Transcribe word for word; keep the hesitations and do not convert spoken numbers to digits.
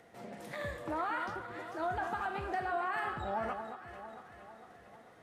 No? Nauna pa kaming dalawa.